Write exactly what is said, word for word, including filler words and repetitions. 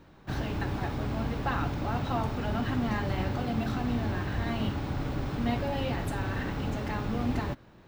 เคยตักแบบคนโน้นหรือเปล่าแต่ว่าพอคุณเราต้องทำงานแล้วก็เลยไม่ค่อยมีเวลาให้แม่ก็เลยอยากจะหากิจกรรมร่วมกัน